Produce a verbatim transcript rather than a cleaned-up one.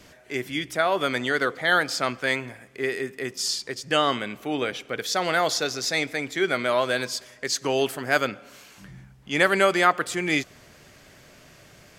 If you tell them and you're their parent something, it, it, it's it's dumb and foolish. But if someone else says the same thing to them, well, then it's it's gold from heaven. You never know the opportunities